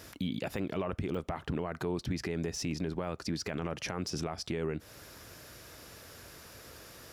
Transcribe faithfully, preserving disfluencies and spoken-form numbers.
he, I think a lot of people have backed him to add goals to his game this season as well, because he was getting a lot of chances last year, and